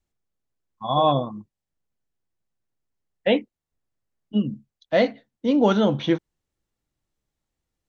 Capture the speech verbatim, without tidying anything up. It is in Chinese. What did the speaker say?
哦，哎，嗯，哎，英国这种皮肤